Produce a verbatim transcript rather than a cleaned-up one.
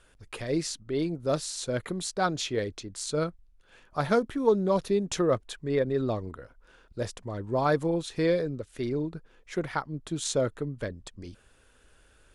The case being thus circumstantiated, sir, I hope you will not interrupt me any longer, lest my rivals here in the field should happen to circumvent me.